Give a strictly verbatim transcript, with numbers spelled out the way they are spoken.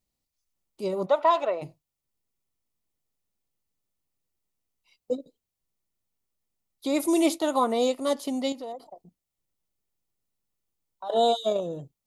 Uddhav Thackeray. Chief minister कौन है? एकनाथ शिंदे ही तो है शायद. अरे